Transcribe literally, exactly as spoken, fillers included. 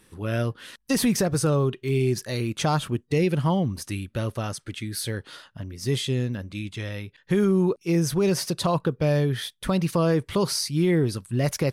Well, this week's episode is a chat with David Holmes, the Belfast producer and musician and D J, who is with us to talk about twenty-five plus years of Let's Get